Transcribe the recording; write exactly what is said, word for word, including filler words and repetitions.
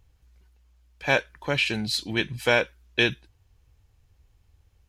Pet questions with vet it.